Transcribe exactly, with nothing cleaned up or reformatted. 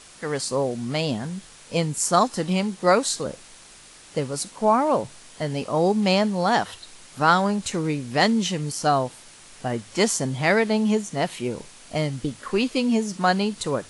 The old man insulted him grossly. There was a quarrel, and the old man left, vowing to revenge himself by disinheriting his nephew, and bequeathing his money to a